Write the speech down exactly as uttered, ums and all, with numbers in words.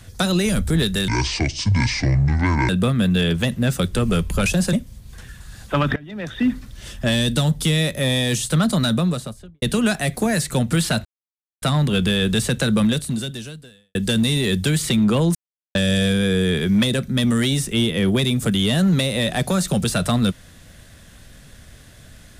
parler un peu là, de la sortie de son nouvel album le vingt-neuf octobre prochain. Salut. Ça va très bien, merci. Euh, donc, euh, justement, ton album va sortir bientôt. Là, à quoi est-ce qu'on peut s'attendre de, de cet album-là? Tu nous as déjà donné deux singles, euh, Made Up Memories et uh, Waiting for the End, mais euh, à quoi est-ce qu'on peut s'attendre? Là?